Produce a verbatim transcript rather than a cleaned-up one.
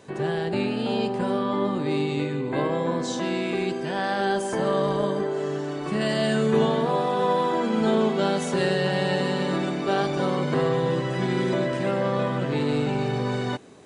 二人恋をしたそう手を伸ばせば届く距離